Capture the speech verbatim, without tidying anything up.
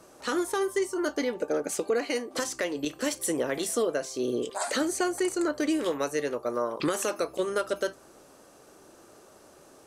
炭酸水素ナトリウムとかなんかそこら辺確かに理科室にありそうだし、炭酸水素ナトリウムを混ぜるのかな？まさかこんな形、